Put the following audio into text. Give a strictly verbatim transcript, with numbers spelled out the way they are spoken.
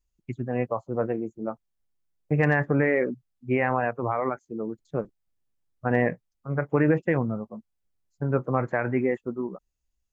কিছুদিন আগে কক্সবাজার গেছিলাম। সেখানে আসলে গিয়ে আমার এত ভালো লাগছিল বুঝছো। মানে ওখানকার পরিবেশটাই অন্যরকম, সুন্দর, তোমার চারদিকে শুধু